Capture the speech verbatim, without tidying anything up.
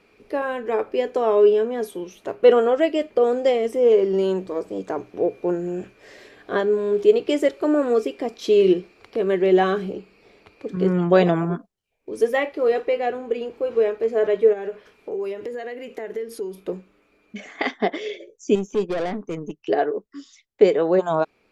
Rápida todavía me asusta, pero no reggaetón de ese lento, así tampoco. No. Um, tiene que ser como música chill, que me relaje, porque si Mm, bueno, no, mm, usted sabe que voy a pegar un brinco y voy a empezar a llorar o voy a empezar a gritar del susto. sí, sí, ya la entendí, claro. Pero bueno,